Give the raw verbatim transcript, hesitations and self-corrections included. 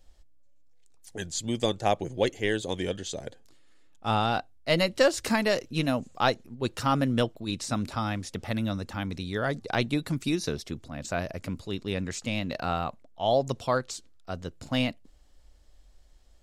and smooth on top with white hairs on the underside. Uh, and it does kind of, you know, I with common milkweed sometimes, depending on the time of the year, I, I do confuse those two plants. I, I completely understand. Uh, all the parts of the plant